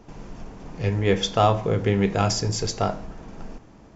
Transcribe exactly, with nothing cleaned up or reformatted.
and we have staff who have been with us since the start